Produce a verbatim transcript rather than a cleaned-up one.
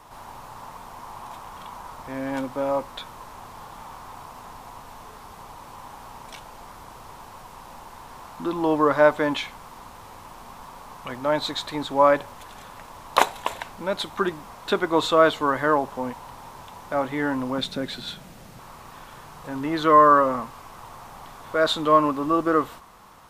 and about a little over a half inch, like nine sixteenths wide, and that's a pretty typical size for a Harrow point out here in West Texas. And these are uh, fastened on with a little bit of